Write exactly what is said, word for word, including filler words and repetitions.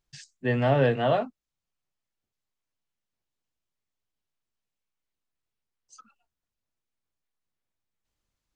De nada, de nada.